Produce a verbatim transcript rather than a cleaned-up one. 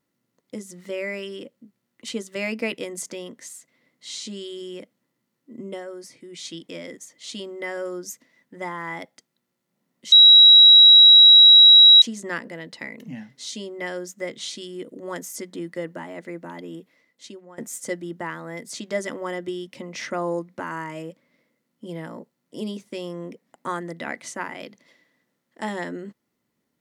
is very, she has very great instincts. She knows who she is. She knows that she's not going to turn. Yeah. She knows that she wants to do good by everybody. She wants to be balanced. She doesn't want to be controlled by, you know, anything on the dark side. Um,